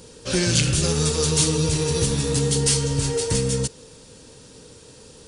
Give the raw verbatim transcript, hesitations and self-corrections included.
Is love.